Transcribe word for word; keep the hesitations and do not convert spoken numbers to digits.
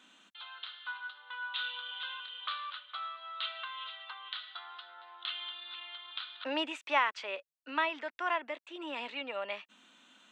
Mi dispiace, ma il dottor Albertini è in riunione.